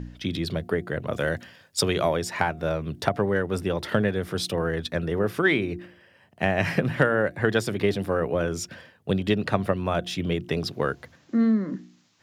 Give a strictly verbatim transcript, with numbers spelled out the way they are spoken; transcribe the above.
Gigi's my great-grandmother, so we always had them. Tupperware was the alternative for storage, and they were free. And her her justification for it was, when you didn't come from much, you made things work. Mm.